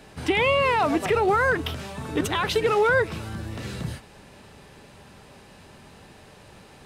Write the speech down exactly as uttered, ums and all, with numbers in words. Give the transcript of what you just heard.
Damn, it's gonna work. It's actually gonna work.